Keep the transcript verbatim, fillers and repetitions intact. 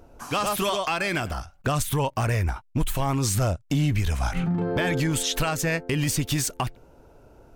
Gastro Arena'da. Gastro Arena. Mutfağınızda iyi biri var. Bergius Straße elli sekiz